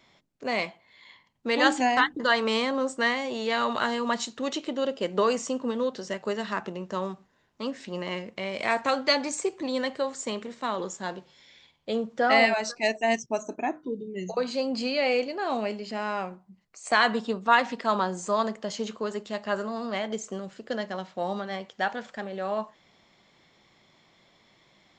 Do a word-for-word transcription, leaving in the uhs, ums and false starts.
né? Melhor Pois é. aceitar que dói menos, né? E é uma, é uma atitude que dura o quê? Dois, cinco minutos? É coisa rápida. Então, enfim, né? É, é a tal da disciplina que eu sempre falo, sabe? É, eu Então, acho que essa é a resposta pra tudo mesmo. hoje em dia ele não, ele já sabe que vai ficar uma zona, que tá cheio de coisa que a casa não é desse, não fica daquela forma, né? Que dá pra ficar melhor.